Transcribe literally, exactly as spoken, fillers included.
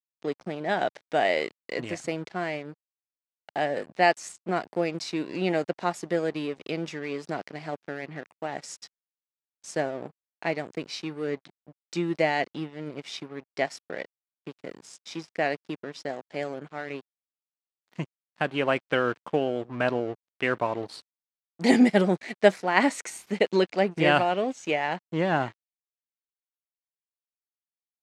clean up, but at the Yeah. same time, uh, that's not going to, you know, the possibility of injury is not going to help her in her quest. So I don't think she would do that even if she were desperate, because she's got to keep herself hale and hearty. How do you like their cool metal beer bottles? The metal, the flasks that look like beer Yeah. bottles, yeah. Yeah.